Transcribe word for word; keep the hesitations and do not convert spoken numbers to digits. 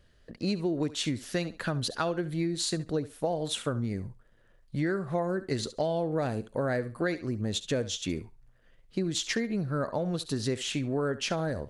Evil which you think comes out of you simply falls from you. Your heart is all right, or I have greatly misjudged you." He was treating her almost as if she were a child.